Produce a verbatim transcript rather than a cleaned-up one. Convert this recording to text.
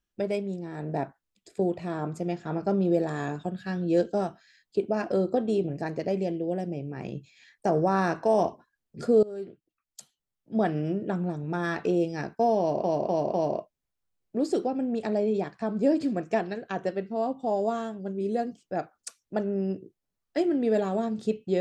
ไม่ได้มีงานแบบ full time ใช่ไหมคะมันก็มีเวลาค่อนข้างเยอะก็คิดว่าเออก็ดีเหมือนกันจะได้เรียนรู้อะไรใหม่ๆแต่ว่าก็คือเหมือนหลังๆมาเองอ่ะก็รู้สึกว่ามันมีอะไรอยากทำเยอะอยู่เหมือนกันนั่นอาจจะเป็นเพราะว่าพอว่างมันมีเรื่องแบบมันเอ้ยมันมีเวลาว่างคิดเยอะ